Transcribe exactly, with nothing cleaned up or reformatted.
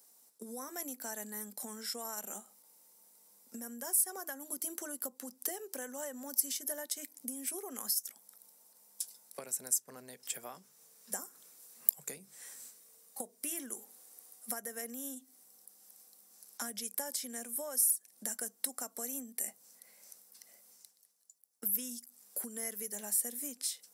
oamenii care ne înconjoară, mi-am dat seama de-a lungul timpului că putem prelua emoții și de la cei din jurul nostru. Fără să ne spună ceva? Da. Ok. Copilul va deveni agitat și nervos dacă tu, ca părinte, vii cu nervii de la servici